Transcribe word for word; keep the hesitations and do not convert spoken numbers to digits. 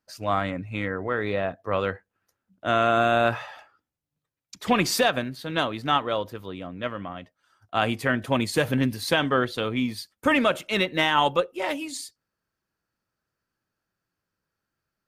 Lion here. Where are you at, brother? Uh, twenty-seven. So, no, he's not relatively young. Never mind. Uh, he turned twenty-seven in December, so he's pretty much in it now. But, yeah, he's